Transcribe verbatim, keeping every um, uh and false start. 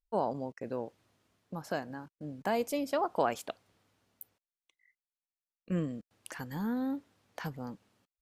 とは思うけど、まあそうやな。うん、第一印象は怖い人。うん、かな。多分。